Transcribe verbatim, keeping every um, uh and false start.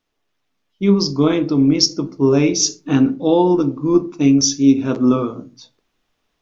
He was going to miss the place and all the good things he had learned.